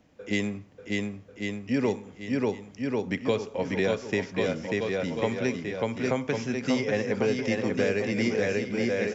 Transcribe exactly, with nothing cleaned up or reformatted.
in in in Europe, Europe, Europe, because of their safety, safety, complete, complete, capacity and ability to directly, directly,